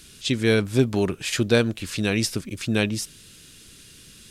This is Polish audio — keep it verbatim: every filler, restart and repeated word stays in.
właściwie wybór siódemki finalistów i finalistów